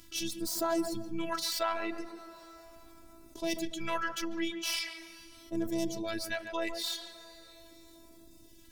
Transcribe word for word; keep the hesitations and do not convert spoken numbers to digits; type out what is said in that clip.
which is the size of Northside, planted in order to reach and evangelize that place.